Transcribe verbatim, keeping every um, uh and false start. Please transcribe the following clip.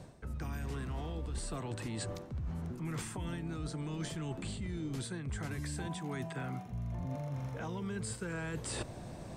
Dial in all the subtleties. I'm going to find those emotional cues and try to accentuate them. Elements that